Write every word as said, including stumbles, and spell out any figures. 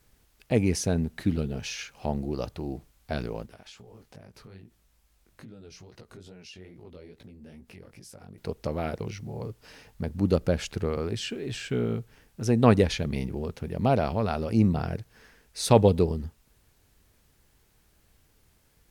egészen különös hangulatú előadás volt. Tehát, hogy különös volt a közönség, odajött mindenki, aki számított a városból, meg Budapestről, és, és ez egy nagy esemény volt, hogy a Mára halála immár szabadon